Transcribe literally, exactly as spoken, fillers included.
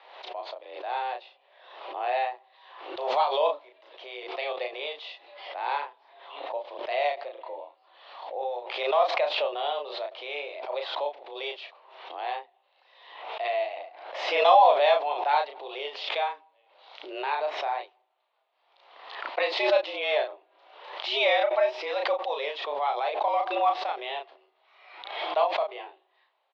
responsabilidade, não é? Do valor que, que tem o D E N I T, tá? O corpo técnico. O que nós questionamos aqui é o escopo político, não é? É, se não houver vontade política, nada sai. Precisa de dinheiro. Dinheiro precisa que o político vá lá e coloque no orçamento. Então, Fabiano,